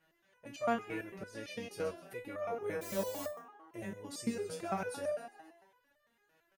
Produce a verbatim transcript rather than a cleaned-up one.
and try to get in a position to figure out where they are, and we'll see those guys at